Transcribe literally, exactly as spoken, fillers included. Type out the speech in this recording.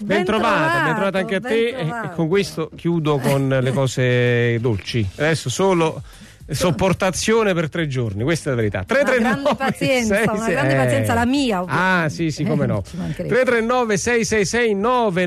Ben trovata, ben trovata anche a te. E con questo chiudo con le cose dolci. Adesso solo sopportazione per tre giorni, questa è la verità. tre tre nove, una grande pazienza, sei, una grande pazienza la mia. Ovviamente. Ah sì sì, come no. tre tre nove sei sei sei nove